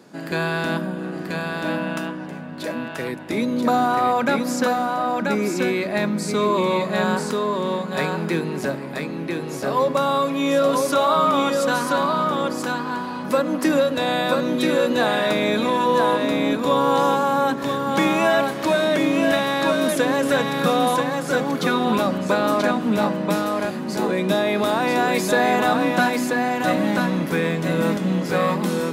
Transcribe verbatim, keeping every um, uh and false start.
ca ca chẳng thể tin bao đắp sao vì em xô em xô anh đừng giận anh đừng sau bao nhiêu xót xa vẫn thương em như ngày hôm qua. Biết quên em sẽ rất khó giấu trong lòng bao trong lòng bao rồi ngày mai ai sẽ nắm tay sẽ nắm tay về ngược gió.